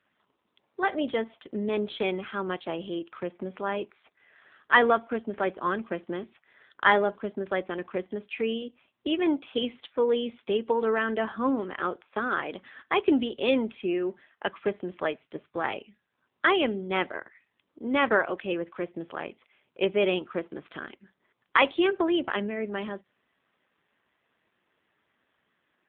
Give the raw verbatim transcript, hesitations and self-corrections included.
Let me just mention how much I hate Christmas lights. I love Christmas lights on Christmas. I love Christmas lights on a Christmas tree, even tastefully stapled around a home outside. I can be into a Christmas lights display. I am never, never okay with Christmas lights if it ain't Christmas time. I can't believe I married my husband.